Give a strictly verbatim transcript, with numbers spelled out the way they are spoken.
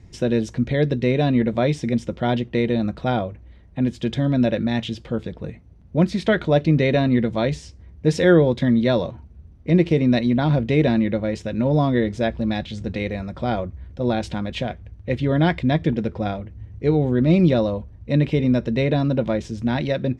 that it has compared the data on your device against the project data in the cloud, and it's determined that it matches perfectly. Once you start collecting data on your device, this arrow will turn yellow, indicating that you now have data on your device that no longer exactly matches the data in the cloud the last time it checked. If you are not connected to the cloud, it will remain yellow, indicating that the data on the device has not yet been